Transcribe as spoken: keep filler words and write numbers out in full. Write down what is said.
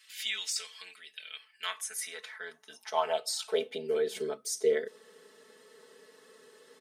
feel so hungry, though, not since he had heard the drawn-out scraping noise from upstairs.